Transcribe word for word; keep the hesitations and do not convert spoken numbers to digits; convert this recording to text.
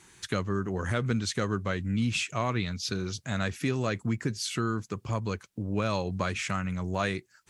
discovered or have been discovered by niche audiences. And I feel like we could serve the public well by shining a light